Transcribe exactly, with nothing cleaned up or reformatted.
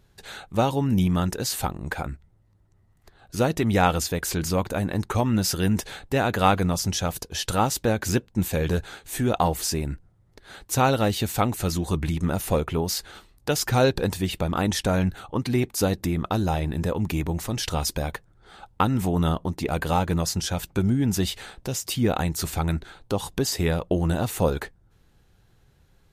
warum niemand es fangen kann. Seit dem Jahreswechsel sorgt ein entkommenes Rind der Agrargenossenschaft Straßberg-Siptenfelde für Aufsehen. Zahlreiche Fangversuche blieben erfolglos. Das Kalb entwich beim Einstallen und lebt seitdem allein in der Umgebung von Straßberg. Anwohner und die Agrargenossenschaft bemühen sich, das Tier einzufangen, doch bisher ohne Erfolg.